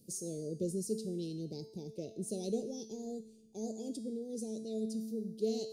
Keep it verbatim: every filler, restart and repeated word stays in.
or business attorney in your back pocket. And so I don't want our, our entrepreneurs out there to forget